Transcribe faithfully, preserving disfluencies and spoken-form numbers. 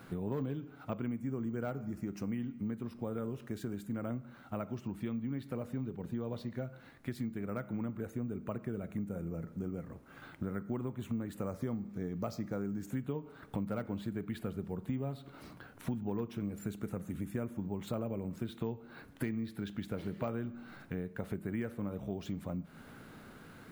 O'Donnell ha permitido liberar dieciocho mil metros cuadrados que se destinarán a la construcción de una instalación deportiva básica que se integrará como una ampliación del parque de la Quinta del, Ber- del Berro. Les recuerdo que es una instalación eh, básica del distrito, contará con siete pistas deportivas, fútbol ocho en el césped artificial, fútbol sala, baloncesto, tenis, tres pistas de pádel, eh, cafetería, zona de juegos infantiles.